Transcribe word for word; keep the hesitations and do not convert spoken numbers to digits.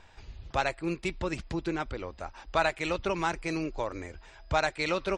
para que un tipo dispute una pelota, para que el otro marque en un córner, para que el otro